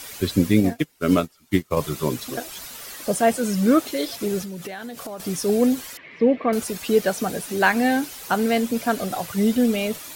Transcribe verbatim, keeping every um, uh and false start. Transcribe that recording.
solchen Dingen ja. gibt, wenn man zu viel Cortison zunimmt. Das heißt, es ist wirklich dieses moderne Cortison so konzipiert, dass man es lange anwenden kann und auch regelmäßig